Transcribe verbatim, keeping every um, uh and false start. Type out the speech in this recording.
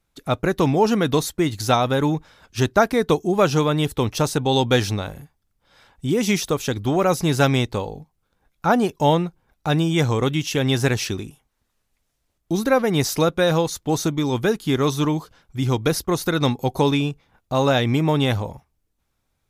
a preto môžeme dospieť k záveru, že takéto uvažovanie v tom čase bolo bežné. Ježiš to však dôrazne zamietol. Ani on, ani jeho rodičia nezrešili. Uzdravenie slepého spôsobilo veľký rozruch v jeho bezprostrednom okolí, ale aj mimo neho.